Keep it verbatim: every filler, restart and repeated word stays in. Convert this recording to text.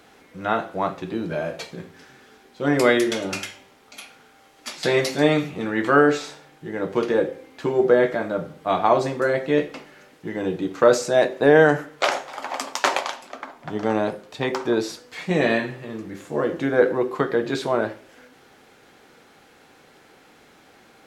not want to do that. So anyway, you're gonna same thing in reverse. You're gonna put that tool back on the uh, housing bracket. You're gonna depress that there. You're gonna take this pin, and before I do that real quick, I just want to